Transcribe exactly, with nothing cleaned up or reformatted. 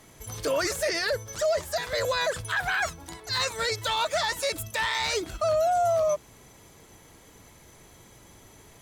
Toys here! Toys everywhere! Every dog has its day! Ooh!